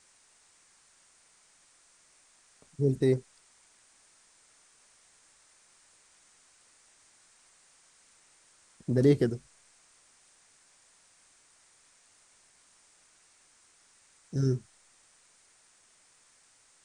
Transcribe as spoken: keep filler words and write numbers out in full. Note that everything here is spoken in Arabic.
قلت ايه؟ ده ليه كده؟ امم